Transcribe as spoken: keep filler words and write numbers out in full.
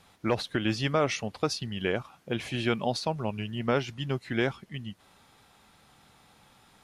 Lorsque les images sont très similaires, elles fusionnent ensemble en une image binoculaire unique.